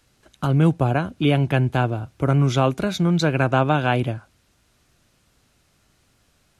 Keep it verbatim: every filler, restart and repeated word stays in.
Al meu pare li encantava, però a nosaltres no ens agradava gaire.